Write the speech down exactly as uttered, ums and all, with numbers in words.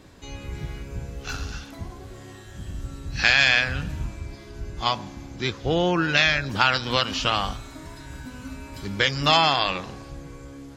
and of the whole land Bharatvarsha, the Bengal,